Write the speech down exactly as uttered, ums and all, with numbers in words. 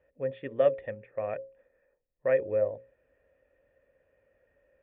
when she loved him, Trot, right well.